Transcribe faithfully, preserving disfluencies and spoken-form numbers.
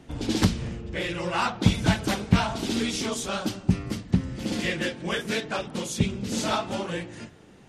Pero la vida es tan caprichosa que después de tantos sinsabores